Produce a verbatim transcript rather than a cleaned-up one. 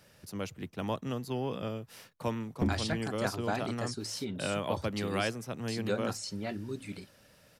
Zum Beispiel die Klamotten und so äh, kommen, kommen von Universal unter anderem. Äh, auch bei New Horizons hatten wir Universal.